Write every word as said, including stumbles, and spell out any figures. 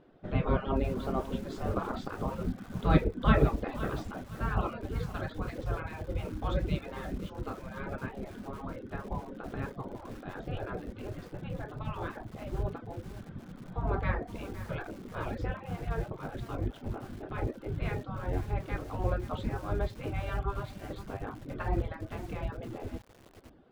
Ei voi olla niin sanotusti sen varassa, että on toiminut tehtävästä. Täällä on historiassa kuitenkin sellainen hyvin positiivinen suhtautuminen aina näihin, että kun on itseään kouluttaa tai jatkokouluttaa ja sillä näytettiin, että sitten vihreätä valoa ei muuta kuin homma käyntiin. Kyllä mä olin siellä heidän ihan jokapäiväisessä toiminnassa mukana ja vaihdettiin tietoa ja he kertoi mulle tosiaan voimesti heidän haasteista ja mitä he niille tekee ja miten he